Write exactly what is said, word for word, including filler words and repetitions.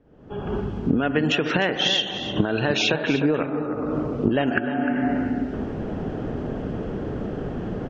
ما بنشوفهاش، ما لهاش شكل بيرى لنا.